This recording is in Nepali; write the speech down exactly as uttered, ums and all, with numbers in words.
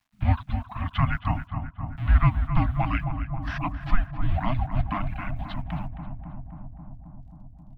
मलाई सबै पुरानो